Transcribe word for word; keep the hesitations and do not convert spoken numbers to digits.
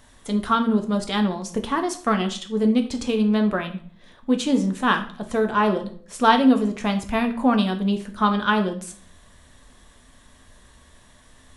In common with most animals, the cat is furnished with a nictitating membrane, which is, in fact, a third eyelid, sliding over the transparent cornea beneath the common eyelids.